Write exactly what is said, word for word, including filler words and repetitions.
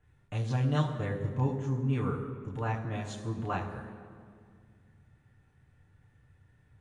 As I knelt there, the boat drew nearer, the black mass grew blacker.